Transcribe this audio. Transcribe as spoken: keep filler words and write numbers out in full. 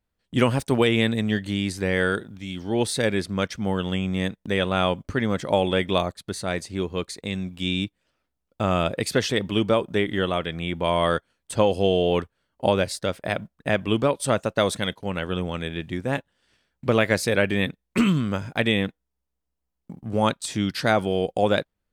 You don't have to weigh in in your gis there. The rule set is much more lenient. They allow pretty much all leg locks besides heel hooks in gi. Uh, especially at blue belt, they, you're allowed a knee bar, toe hold, all that stuff at, at blue belt. So I thought that was kind of cool, and I really wanted to do that. But like I said, I didn't I didn't want to travel all that